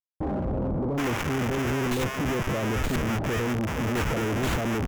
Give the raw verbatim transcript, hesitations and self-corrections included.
Messi del Messi de Messi de Messi de